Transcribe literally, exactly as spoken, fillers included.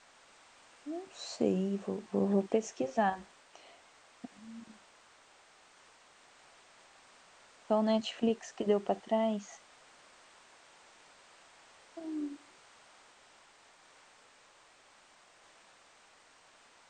Não sei, vou, vou, vou pesquisar. Qual Netflix que deu pra trás? Hum.